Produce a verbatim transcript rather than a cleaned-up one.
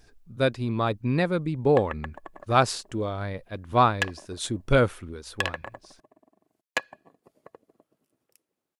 that he might never be born. Thus do I advise the superfluous ones.